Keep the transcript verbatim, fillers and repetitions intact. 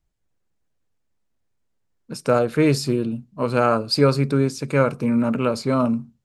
Está difícil. O sea, sí o sí tuviste que haber tenido una relación.